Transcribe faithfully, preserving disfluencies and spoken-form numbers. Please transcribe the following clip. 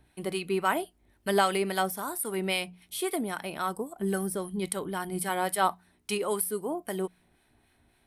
တတိပေးပါတယ်မလောက်လေးမလောက်စာဆိုပေမဲ့ရှိသမျှအိမ်အားကိုအလုံးစုံညှစ်ထုတ်လာနေကြတာကြောင့်ဒီအုပ်စုကိုဘလို့